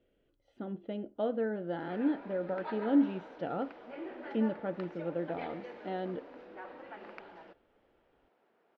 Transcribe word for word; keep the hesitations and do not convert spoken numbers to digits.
something other than their barky lungy stuff in the presence of other dogs. And